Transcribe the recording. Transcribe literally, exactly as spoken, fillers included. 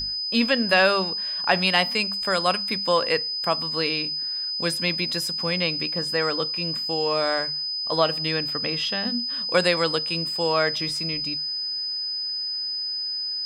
Even though, I mean, I think for a lot of people, it probably was maybe disappointing because they were looking for a lot of new information, or they were looking for juicy new details.